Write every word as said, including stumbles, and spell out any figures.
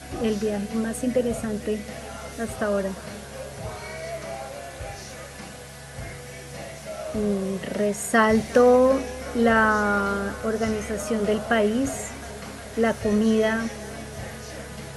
El viaje más interesante hasta ahora. Resalto la organización del país, la comida,